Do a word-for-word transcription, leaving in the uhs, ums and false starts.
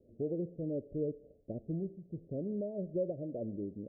Vor Gericht von der P X, dafür musstest du schon mal selber Hand anlegen.